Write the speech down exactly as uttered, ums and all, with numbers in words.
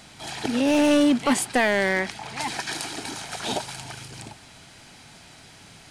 Yay, Buster!